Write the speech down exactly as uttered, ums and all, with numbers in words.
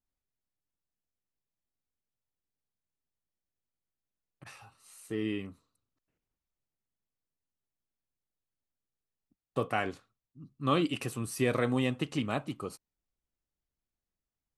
Sí, total. ¿No? Y, y que es un cierre muy anticlimático.